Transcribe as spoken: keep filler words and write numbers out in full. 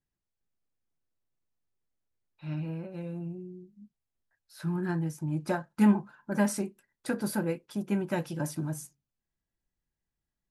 へえ、そうなんですね。じゃあ、でも、私、ちょっとそれ聞いてみたい気がします。